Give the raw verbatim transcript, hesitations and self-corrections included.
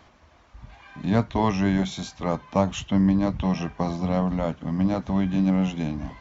я тоже ее сестра так что меня тоже поздравлять у меня твой день рождения